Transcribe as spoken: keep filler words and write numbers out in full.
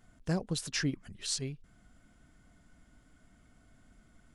That was the treatment, you see.